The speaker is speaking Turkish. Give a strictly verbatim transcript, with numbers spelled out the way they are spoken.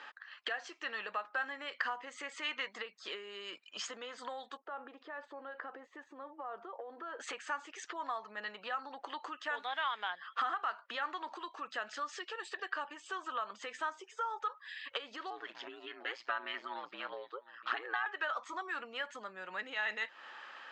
Gerçekten öyle. Bak ben hani K P S S'ye de direkt e, işte mezun olduktan bir iki ay sonra K P S S sınavı vardı. Onda seksen sekiz puan aldım ben hani bir yandan okul okurken. Ona rağmen. Ha bak bir yandan okul okurken çalışırken üstüne de K P S S hazırlandım. seksen sekiz aldım. E, yıl oldu iki bin yirmi beş ben mezun oldum bir yıl oldu. Hani nerede ben atanamıyorum niye atanamıyorum hani yani.